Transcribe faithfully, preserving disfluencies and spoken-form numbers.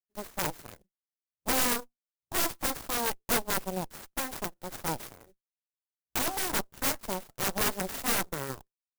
Well, let's just say it was an expensive decision. I know the purpose I wasn't sure about,